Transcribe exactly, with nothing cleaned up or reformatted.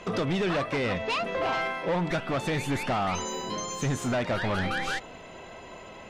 ちょっと緑だけ。音楽はセンスですか。センスないから困る。